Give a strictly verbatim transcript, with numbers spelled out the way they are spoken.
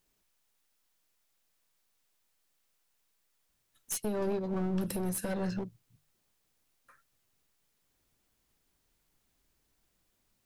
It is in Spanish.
Sí, obvio, no, no tienes toda razón.